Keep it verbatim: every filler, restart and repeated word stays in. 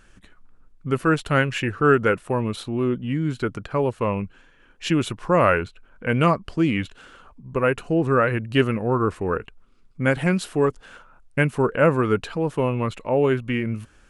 The first time she heard that form of salute used at the telephone, she was surprised and not pleased, but I told her I had given order for it, and that henceforth and forever the telephone must always be in